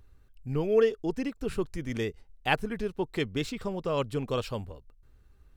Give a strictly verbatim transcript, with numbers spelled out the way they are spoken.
নোঙরে অতিরিক্ত শক্তি দিলে, অ্যাথলিটের পক্ষে বেশি ক্ষমতা অর্জন করা সম্ভব।